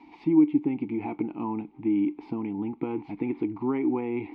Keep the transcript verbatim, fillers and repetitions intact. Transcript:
See what you think if you happen to own the Sony LinkBuds. I think it's a great way